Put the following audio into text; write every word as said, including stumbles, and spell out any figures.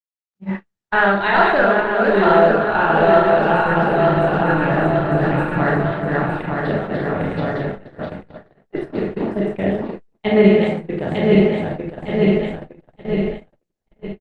Yeah. Um, I also noticed and then and then and then and then